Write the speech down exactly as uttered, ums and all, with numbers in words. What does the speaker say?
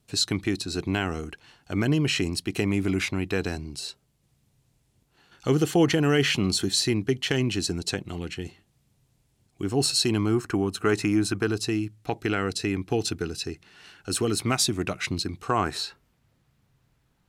as computers had narrowed, and many machines became evolutionary dead ends. Over the four generations, we've seen big changes in the technology. We've also seen a move towards greater usability, popularity and portability, as well as massive reductions in price.